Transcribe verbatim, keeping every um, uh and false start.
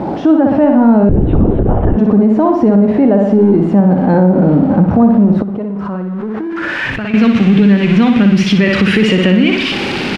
Chose à faire hein, sur ce partage de connaissances, et en effet, là, c'est un, un, un point sur lequel nous travaillons beaucoup. Par exemple, pour vous donner un exemple hein, de ce qui va être fait cette année,